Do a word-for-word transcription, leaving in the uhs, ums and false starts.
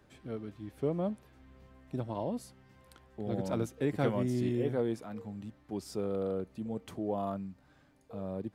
über die Firma. Geh doch mal raus. Und da gibt es alles L K W. Können wir uns die L K Ws angucken, die Busse, die Motoren, äh, die